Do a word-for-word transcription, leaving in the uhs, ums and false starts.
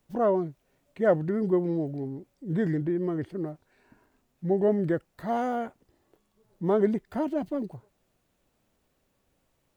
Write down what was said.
Furawa kiyabɔ dimɔ gɔmɔ gɨgɨn mangɔ sʊnɔ mʊ gɔm də kaa mangɔ lii kaa da kwankwan.